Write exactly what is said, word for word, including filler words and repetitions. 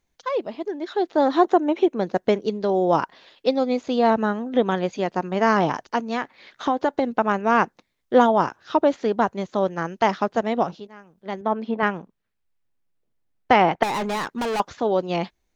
ใช่ประเทศหนึ่งที่เคยเจอถ้าจำไม่ผิดเหมือนจะเป็นอินโดอ่ะอินโดนีเซียมั้งหรือมาเลเซียจำไม่ได้อ่ะอันเนี้ยเขาจะเป็นประมาณว่าเราอ่ะเข้าไปซื้อบัตรในโซนนั้นแต่เขาจะไม่บอกที่นั่งแรนดอมที่นั่งแต่แต่อันเนี้ยมันล็อกโซนไง